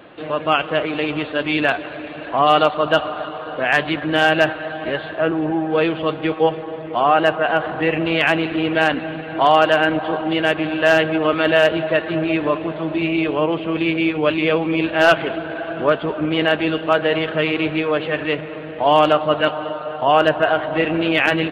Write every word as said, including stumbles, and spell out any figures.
قطعت إليه سبيلا. قال صدقت. فعجبنا له يسأله ويصدقه. قال فأخبرني عن الإيمان. قال أن تؤمن بالله وملائكته وكتبه ورسله واليوم الآخر وتؤمن بالقدر خيره وشره. قال صدقت. قال فأخبرني عن